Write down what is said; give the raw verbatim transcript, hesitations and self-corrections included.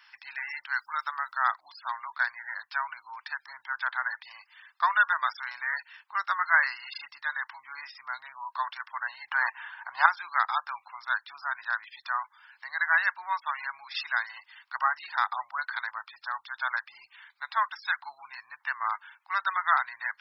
ဒီလေအတွက်ကုလသမဂ္ဂဥဆောင်လုပ်ကိုင်နေတဲ့အကြောင်းတွေကိုထည့်သွင်းပြောကြားထားတဲ့အပြင်ကောင်းတဲ့ဘက်မှာဆိုရင်လည်းကုလသမဂ္ဂရဲ့ရေရှည်တည်တံ့တဲ့ဖွံ့ဖြိုးရေးစီမံကိန်းကိုအကောင်အထည်ဖော်နိုင်ရေးအတွက်အများစုကအားသွန်ခွန်စိုက်ကြိုးစားနေကြပြီဖြစ်ကြောင်းနိုင်ငံတကာရဲ့ပူးပေါင်းဆောင်ရွက်မှုရှိလာရင်ကမ္ဘာကြီးဟာအောင်ပွဲခံနိုင်မှာဖြစ်ကြောင်းပြောကြားလိုက်ပြီး၂၀၁၉ခုနှစ်နှစ်သစ်မှာကုလသမဂ္ဂအနေနဲ့